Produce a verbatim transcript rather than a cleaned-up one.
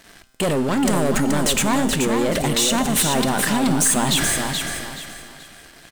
Get a one dollar per month trial period at shopify dot com slash